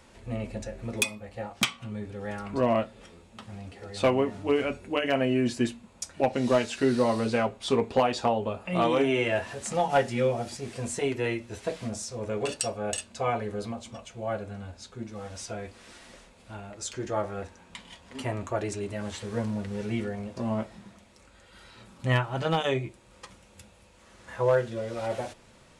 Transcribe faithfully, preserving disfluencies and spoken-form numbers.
and then you can take the middle one back out and move it around. Right. And then carry so on. So we're, we're, we're going to use this Whopping Great screwdriver as our sort of placeholder. Are we? Yeah, it's not ideal. As you can see, the, the thickness or the width of a tyre lever is much, much wider than a screwdriver. So uh, the screwdriver can quite easily damage the rim when you're levering it. Right. Now, I don't know how worried you are about